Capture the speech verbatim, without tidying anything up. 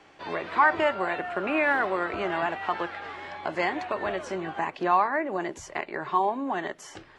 red carpet, we're at a premiere, we're, you know, at a public event, but when it's in your backyard, when it's at your home, when it's